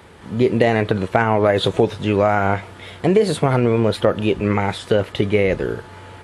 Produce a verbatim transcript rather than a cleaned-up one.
getting down into the final days of fourth of July, and this is when I'm going to start getting my stuff together.